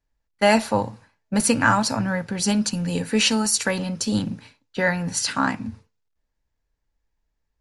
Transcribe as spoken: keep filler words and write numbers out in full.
therefore missing out on representing the official Australian team during this time.